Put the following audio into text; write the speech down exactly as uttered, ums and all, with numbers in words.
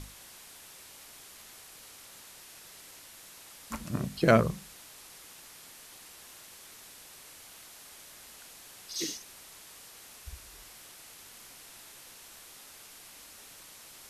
Chiaro.